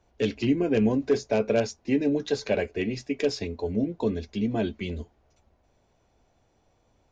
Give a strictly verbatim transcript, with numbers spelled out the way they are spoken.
El clima de Montes Tatras tiene muchas características en común con el clima alpino.